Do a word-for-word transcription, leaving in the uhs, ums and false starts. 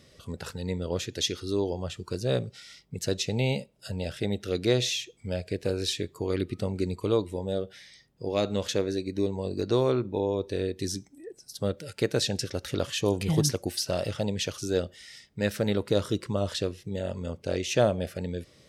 אנחנו מתכננים מראש את השחזור או משהו כזה. מצד שני, אני הכי מתרגש מהקטע הזה שקורא לי פתאום גינקולוג ואומר, הורדנו עכשיו איזה גידול מאוד גדול, בוא תז... זאת אומרת, הקטע שאני צריך להתחיל לחשוב כן. מחוץ לקופסה, איך אני משחזר, מאיפה אני לוקח רקמה עכשיו מה, מאותה אישה, מאיפה אני מביא.